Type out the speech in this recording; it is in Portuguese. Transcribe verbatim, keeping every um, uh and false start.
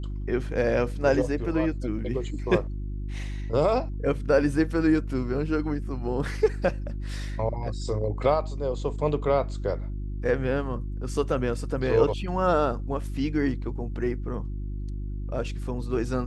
Eu, é, eu finalizei pelo War, YouTube. Hã? Eu finalizei pelo YouTube, é um jogo muito bom. Nossa, o Kratos, né? Eu sou fã do Kratos, cara. É mesmo? Eu sou também, eu sou também. Sou. Eu tinha uma, uma figure que eu comprei pro. Acho que foi uns dois anos